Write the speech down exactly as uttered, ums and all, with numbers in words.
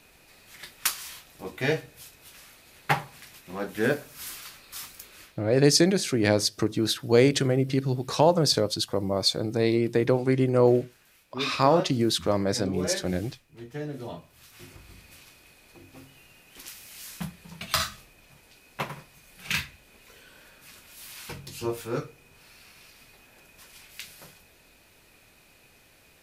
Okay. Like that. Right, this industry has produced way too many people who call themselves a Scrum Master, and they, they don't really know how to use Scrum as a means to an end.